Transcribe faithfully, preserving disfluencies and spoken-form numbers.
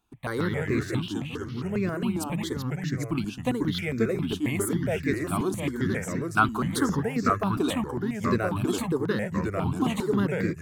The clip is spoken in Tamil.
டயர் ரொட்டேஷன், முழுமையான இன்ஸ்பெக்ஷன், இப்படி இத்தனை விஷயங்களை இந்த பேசிக் பேக்கேஜ் கவர் செய்யுது. நான் கொஞ்சம் கூட எதிர்பார்க்கல. இது நான் நினைச்சதை விட இது ரொம்ப அதிகமா இருக்கு.